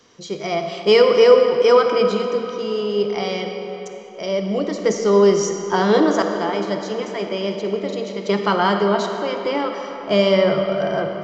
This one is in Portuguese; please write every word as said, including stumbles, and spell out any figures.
É, eu eu eu acredito que, eh eh, muitas pessoas há anos atrás já tinha essa ideia, tinha muita gente que já tinha falado, eu acho que foi até, eh, hã